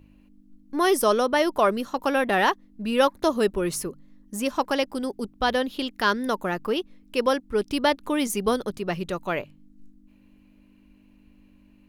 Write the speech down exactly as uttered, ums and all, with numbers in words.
মই জলবায়ু কৰ্মীসকলৰ দ্বাৰা বিৰক্ত হৈ পৰিছো যিসকলে কোনো উৎপাদনশীল কাম নকৰাকৈ কেৱল প্ৰতিবাদ কৰি জীৱন অতিবাহিত কৰে।